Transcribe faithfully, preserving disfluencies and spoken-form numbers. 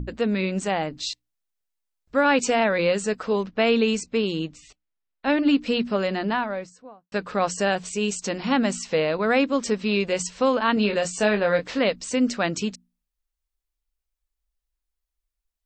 at the Moon's edge. Bright areas are called Baily's beads. Only people in a narrow swath across Earth's eastern hemisphere were able to view this full annular solar eclipse in twenty twenty.